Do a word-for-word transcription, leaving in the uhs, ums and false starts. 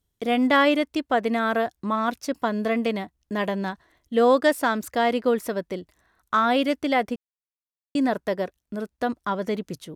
രണ്ടായിരത്തിപതിനാറ് March പന്ത്രണ്ടിന് നടന്ന ലോക സാംസ്കാരികോത്സവത്തിൽ ആയിരത്തിലധികം നർത്തകർ നൃത്തം അവതരിപ്പിച്ചു.